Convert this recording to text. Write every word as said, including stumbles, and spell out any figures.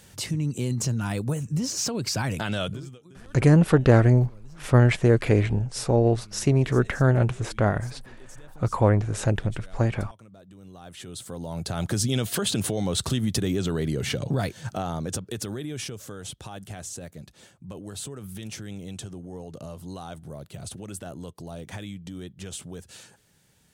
tuning in tonight. This is so exciting. I know. This is the- Again, for doubting, furnish the occasion, souls seeming to return unto the stars, according to the sentiment of Plato. Shows for a long time because, you know, first and foremost, Clearview Today is a radio show, right? Um, it's a it's a radio show first, podcast second, but we're sort of venturing into the world of live broadcast. What does that look like? How do you do it just with